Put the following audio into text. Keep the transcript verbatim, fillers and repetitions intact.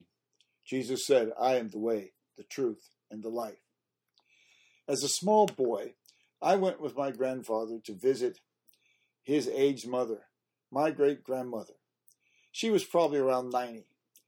Jesus said, I am the way, the truth, and the life. As a small boy, I went with my grandfather to visit his aged mother, my great-grandmother. She was probably around ninety.